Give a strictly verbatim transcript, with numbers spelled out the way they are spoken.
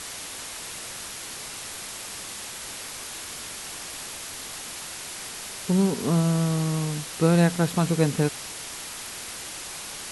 Bunu eee, böyle yaklaşman çok enteresan.